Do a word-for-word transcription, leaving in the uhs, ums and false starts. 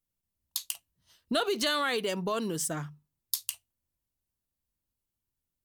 No be January dem born no sir.